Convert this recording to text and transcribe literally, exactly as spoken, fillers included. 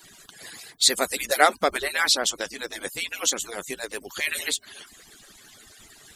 Se facilitarán papeleras a asociaciones de vecinos, asociaciones de mujeres,